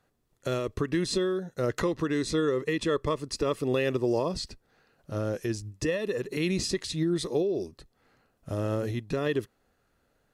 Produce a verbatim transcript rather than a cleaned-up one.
uh, producer, uh, co-producer of H R Pufnstuf and Land of the Lost, uh, is dead at eighty-six years old. Uh, he died of